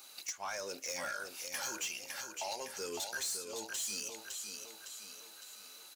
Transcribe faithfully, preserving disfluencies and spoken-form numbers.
Trial and error, coaching, all of those are so key.